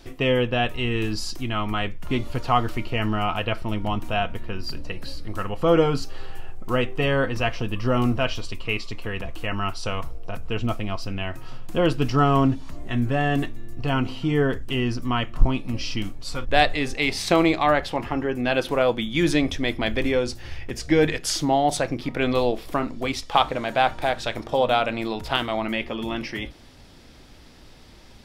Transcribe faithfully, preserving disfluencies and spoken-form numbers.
There, that is, you know, my big photography camera. I definitely want that because it takes incredible photos. Right there is actually the drone. That's just a case to carry that camera, so that there's nothing else in there. There's the drone, and then down here is my point and shoot. So that is a Sony R X one hundred, and that is what I will be using to make my videos. It's good, it's small, so I can keep it in the little front waist pocket of my backpack, so I can pull it out any little time I want to make a little entry.